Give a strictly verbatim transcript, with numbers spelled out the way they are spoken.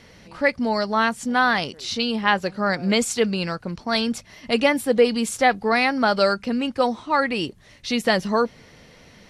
Crickmore last night. She has a current misdemeanor complaint against the baby's step-grandmother, Kimiko Hardy. She says her